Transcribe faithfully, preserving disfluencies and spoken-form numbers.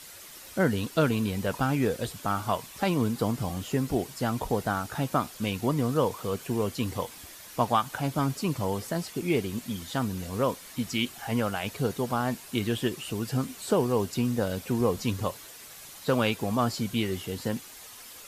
二零二零年的八月二十八号，蔡英文总统宣布将扩大开放美国牛肉和猪肉进口，包括开放进口三十个月龄以上的牛肉，以及含有莱克多巴胺，也就是俗称瘦肉精的猪肉进口。身为国贸系毕业的学生，